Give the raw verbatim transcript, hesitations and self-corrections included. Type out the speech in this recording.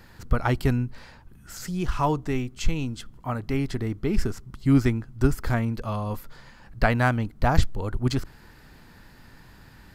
but I can see how they change on a day-to-day basis using this kind of dynamic dashboard, which is